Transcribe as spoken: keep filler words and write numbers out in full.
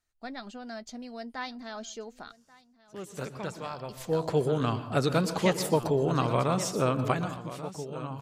馆长说呢，陈明文答应他要修法。Das, das war aber vor Corona, also ganz kurz vor Corona war das, äh, Weihnachten vor Corona.